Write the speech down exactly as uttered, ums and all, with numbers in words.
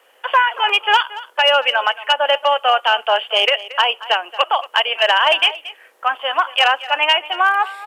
皆さんこんにちは。火曜日の街角レポートを担当している愛ちゃんこと有村愛です。今週もよろしくお願いします。